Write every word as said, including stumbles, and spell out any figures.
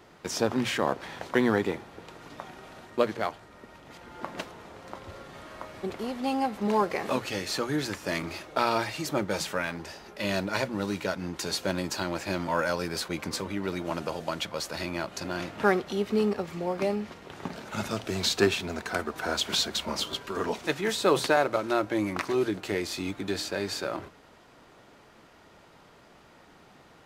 It's seven sharp. Bring your A game. Love you, pal. An evening of Morgan. Okay, so here's the thing. Uh, he's my best friend, and I haven't really gotten to spend any time with him or Ellie this week, and so he really wanted the whole bunch of us to hang out tonight. For an evening of Morgan? I thought being stationed in the Khyber Pass for six months was brutal. If you're so sad about not being included, Casey, you could just say so.